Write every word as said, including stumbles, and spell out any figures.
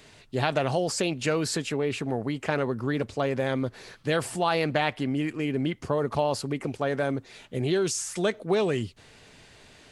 You have that whole Saint Joe's situation where we kind of agree to play them. They're flying back immediately to meet protocol so we can play them. And here's Slick Willie